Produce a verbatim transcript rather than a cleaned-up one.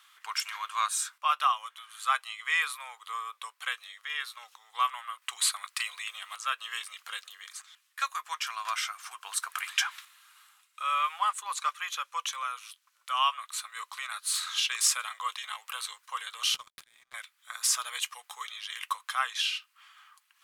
Počinju od vas? Pa da, od zadnjeg veznog do, do prednjeg veznog, uglavnom tu sam na tim linijama, zadnji vezni i prednji vezni. Kako je počela vaša fudbalska priča? E, moja fudbalska priča je počela davno, kad sam bio klinac, šest sedam godina, u Brezovo polje došao trener, sada već pokojni Željko Kajš.